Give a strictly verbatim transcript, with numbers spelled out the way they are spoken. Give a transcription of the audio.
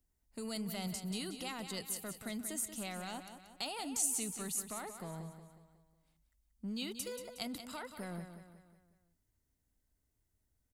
who invent new gadgets for Princess Cara and Super Sparkle. Newton and Parker.